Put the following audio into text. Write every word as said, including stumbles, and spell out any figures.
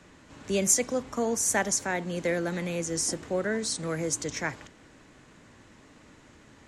The encyclical satisfied neither Lamennais' supporters nor his detractors.